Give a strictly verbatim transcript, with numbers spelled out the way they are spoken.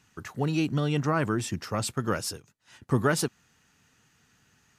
For twenty-eight million drivers who trust Progressive. Progressive.